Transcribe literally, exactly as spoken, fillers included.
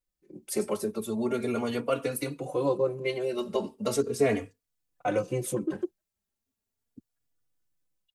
cien por ciento seguro que la mayor parte del tiempo juego con niños de do- do- doce, trece años, a los que insultan.